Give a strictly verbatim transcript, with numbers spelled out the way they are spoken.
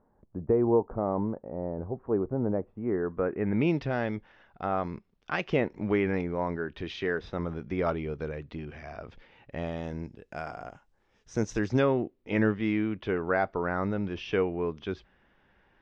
the day will come, and hopefully within the next year. But in the meantime, um, I can't wait any longer to share some of the, the audio that I do have. And uh, since there's no interview to wrap around them, this show will just